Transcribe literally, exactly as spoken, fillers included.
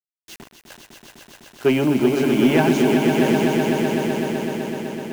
그 이유는 이것을 이해할 수 없기 때문입니다.